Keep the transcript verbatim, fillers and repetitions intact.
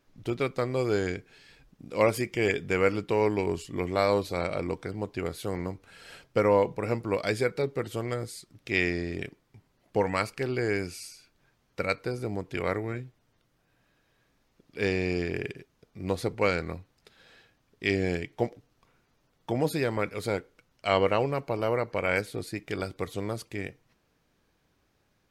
estoy tratando de, ahora sí que de verle todos los, los lados a, a lo que es motivación, ¿no? Pero, por ejemplo, hay ciertas personas que por más que les trates de motivar, güey, eh, no se puede, ¿no? Eh, ¿cómo, ¿Cómo se llama? O sea, ¿habrá una palabra para eso? Así que las personas que